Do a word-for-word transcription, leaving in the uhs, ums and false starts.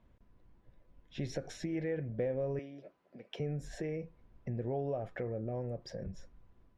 She succeeded Beverlee McKinsey in the role after a long absence.